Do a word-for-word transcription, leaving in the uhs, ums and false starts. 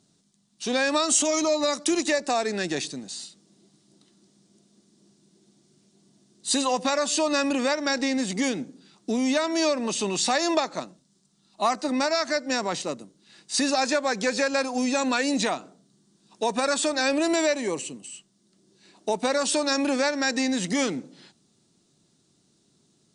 Süleyman Soylu olarak Türkiye tarihine geçtiniz. Siz operasyon emri vermediğiniz gün uyuyamıyor musunuz Sayın Bakan? Artık merak etmeye başladım. Siz acaba geceleri uyuyamayınca operasyon emri mi veriyorsunuz? Operasyon emri vermediğiniz gün